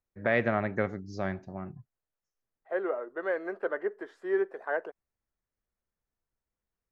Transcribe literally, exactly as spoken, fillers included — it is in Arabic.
بعيدا عن الجرافيك ديزاين طبعا. حلو قوي. بما ان انت ما جبتش سيره الحاجات